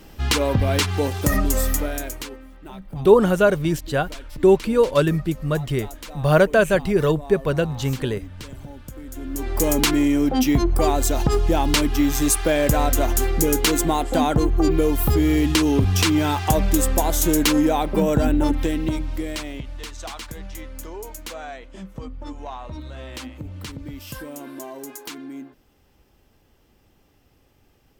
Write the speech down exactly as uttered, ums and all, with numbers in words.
दोन हजार वीसच्या टोकियो ऑलिम्पिकमध्ये भारतासाठी रौप्य पदक जिंकले. Caminho de casa e a mãe desesperada. Meu Deus, mataram o meu filho. Tinha altos parceiros e agora não tem ninguém. Desacreditou, véi, foi pro além. O que me chama, o que me